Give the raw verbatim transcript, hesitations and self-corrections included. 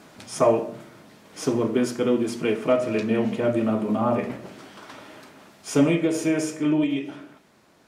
sau să vorbesc rău despre fratele meu chiar din adunare, să nu-i găsesc lui